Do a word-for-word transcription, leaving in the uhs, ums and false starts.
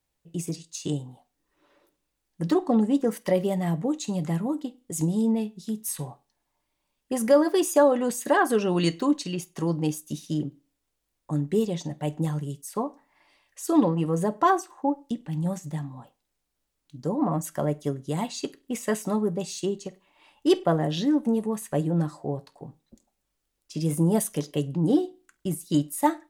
изречение. Вдруг он увидел в траве на обочине дороги змеиное яйцо. Из головы Сяо Лю сразу же улетучились трудные стихи. Он бережно поднял яйцо, сунул его за пазуху и понес домой. Дома он сколотил ящик из сосновых дощечек и положил в него свою находку. Через несколько дней из яйца